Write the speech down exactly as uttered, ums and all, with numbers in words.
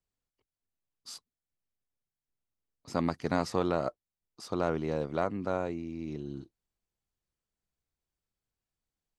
S- O sea, más que nada son la, son las habilidades blandas y el...